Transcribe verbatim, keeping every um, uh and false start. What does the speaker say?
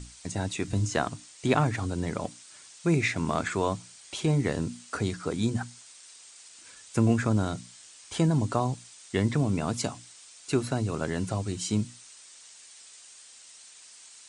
大家去分享第二章的内容。为什么说天人可以合一呢？曾公说呢，天那么高，人这么渺小，就算有了人造卫星，